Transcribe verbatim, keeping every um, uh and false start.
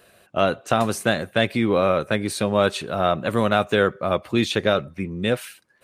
Uh, Thomas, th- thank you. Uh, thank you so much. Um, everyone out there, uh, please check out The Myth